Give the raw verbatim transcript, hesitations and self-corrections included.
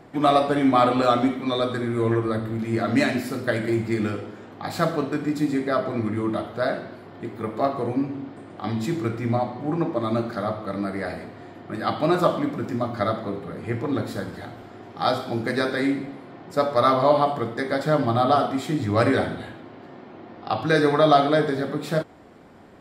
कुणाला तरी मारलं, आम्ही कुणाला तरी रिव्हॉल्वर दाखवली, आम्ही असं काही काही केलं, अशा पद्धतीचे जे काही आपण व्हिडिओ टाकताय हे कृपा करून आमची प्रतिमा पूर्णपणानं खराब करणारी आहे. म्हणजे आपणच आपली प्रतिमा खराब करतोय हे पण लक्षात घ्या. आज पंकजाताईचा पराभव हा प्रत्येकाच्या मनाला अतिशय जिव्हारी लागला आहे. आपल्या जेवढा लागला आहे त्याच्यापेक्षा